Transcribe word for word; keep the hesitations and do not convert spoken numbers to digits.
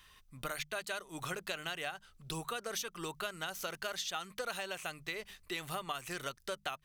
भ्रष्टाचार उघड करणाऱ्या धोकादर्शक लोकांना सरकार शांत राहायला सांगते तेव्हा माझे रक्त तापते.